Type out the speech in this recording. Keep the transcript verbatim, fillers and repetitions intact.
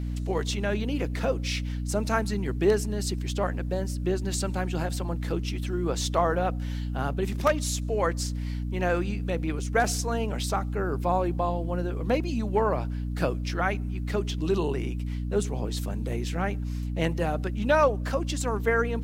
sports. You know, you need a coach. Sometimes in your business, if you're starting a business, sometimes you'll have someone coach you through a startup. Uh, but if you played sports, you know, you, maybe it was wrestling or soccer or volleyball, one of the, or maybe you were a coach, right? You coached Little League. Those were always fun days, right? And uh, but you know, coaches are very important.